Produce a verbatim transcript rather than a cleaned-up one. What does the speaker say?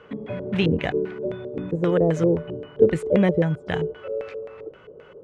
Weniger. So oder so, du bist immer für uns da.